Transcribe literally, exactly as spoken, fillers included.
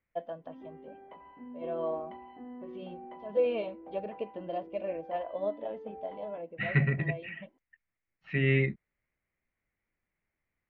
a tanta gente. Pero, pues sí, chance, yo creo que tendrás que regresar otra vez a Italia para que puedas estar ahí. Sí,